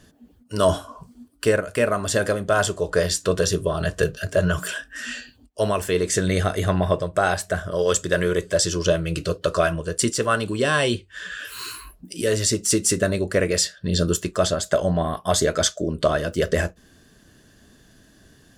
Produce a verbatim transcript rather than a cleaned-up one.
No, ker- kerran mä siellä kävin pääsykokeissa, totesin vaan, että, että tänne on kyllä omalla fiiliksellä niin ihan, ihan mahdoton päästä. Olisi pitänyt yrittää siis useamminkin totta kai, mutta sitten se vaan niin kuin jäi. Ja sitten sit sitä niin kuin kerkesi niin sanotusti kasaa sitä omaa asiakaskuntaa ja, ja tehdä